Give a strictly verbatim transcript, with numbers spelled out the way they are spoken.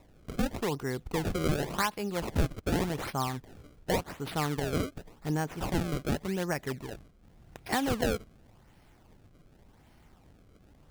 This little group goes through the half English English song, that's the song they wrote, and that's the song they got from their record deal. And they